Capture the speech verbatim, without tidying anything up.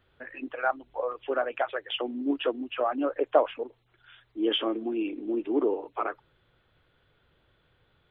entrenando por fuera de casa, que son muchos, muchos años, he estado solo. Y eso es muy, muy duro para